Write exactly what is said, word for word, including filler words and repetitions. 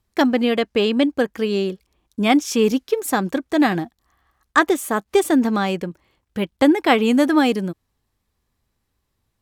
കമ്പനിയുടെ പേയ്മെന്റ് പ്രക്രിയയിൽ ഞാൻ ശരിക്കും സംതൃപ്തനാണ്. അത് സത്യസന്ധമായതും പെട്ടന്ന് കഴിയുന്നതുമായിരുന്നു.